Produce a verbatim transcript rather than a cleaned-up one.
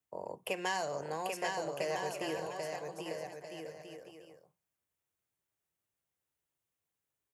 o quemado, ¿no? Quemado, o sea, como que derretido, derretido, derretido, derretido.